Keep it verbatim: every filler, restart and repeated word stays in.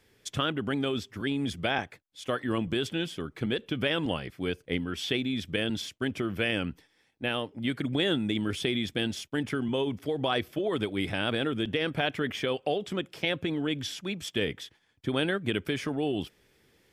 It's time to bring those dreams back. Start your own business or commit to van life with a Mercedes-Benz Sprinter van. Now, you could win the Mercedes-Benz Sprinter Mode four by four that we have. Enter the Dan Patrick Show Ultimate Camping Rig Sweepstakes. To enter, get official rules.